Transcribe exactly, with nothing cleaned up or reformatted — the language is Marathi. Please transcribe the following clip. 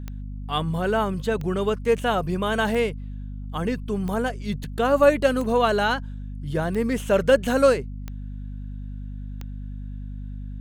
आम्हाला आमच्या गुणवत्तेचा अभिमान आहे आणि तुम्हाला इतका वाईट अनुभव आला याने मी सर्दच झालोय.